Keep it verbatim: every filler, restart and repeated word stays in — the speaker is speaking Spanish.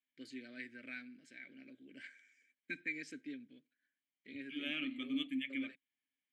dos gigabytes de RAM, o sea, una locura. En ese tiempo. En ese claro, tiempo, cuando uno tenía que bajar